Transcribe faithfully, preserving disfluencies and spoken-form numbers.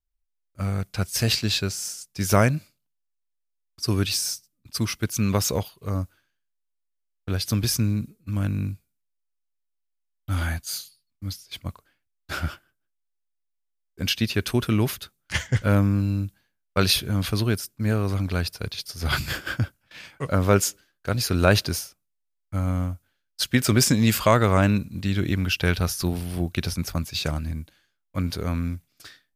äh, tatsächliches Design. So würde ich es zuspitzen, was auch äh, vielleicht so ein bisschen mein ah, jetzt müsste ich mal entsteht hier tote Luft, ähm, weil ich äh, versuche jetzt mehrere Sachen gleichzeitig zu sagen, äh, weil es gar nicht so leicht ist. Äh, es spielt so ein bisschen in die Frage rein, die du eben gestellt hast, so wo geht das in zwanzig Jahren hin? Und ähm,